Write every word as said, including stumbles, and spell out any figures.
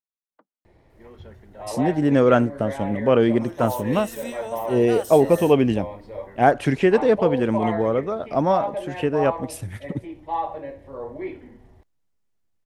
Aslında dilini öğrendikten sonra, baroya girdikten sonra e, avukat olabileceğim. Yani Türkiye'de de yapabilirim bunu bu arada ama Türkiye'de yapmak istemiyorum.